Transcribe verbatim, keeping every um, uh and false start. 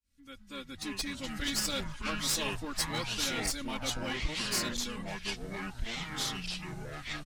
that uh, the two teams will face uh, Arkansas Fort Smith as M I A A opponents.